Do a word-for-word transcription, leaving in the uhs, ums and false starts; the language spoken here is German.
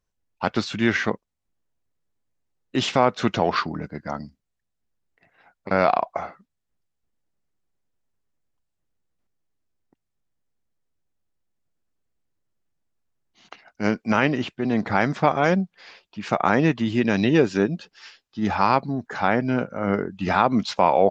Hattest du dir schon, ich war zur Tauchschule gegangen. Äh, äh, nein, ich bin in keinem Verein. Die Vereine, die hier in der Nähe sind, die haben keine, äh, die haben zwar auch